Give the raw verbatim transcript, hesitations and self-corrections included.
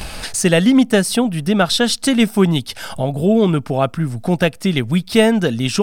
C'est la limitation du démarchage téléphonique. En gros, on ne pourra plus vous contacter les week-ends, les jours